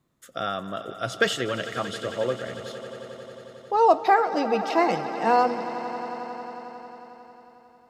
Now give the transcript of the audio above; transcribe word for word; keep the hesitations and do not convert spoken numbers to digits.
um, especially when it comes to holograms? Well, apparently we can. Um,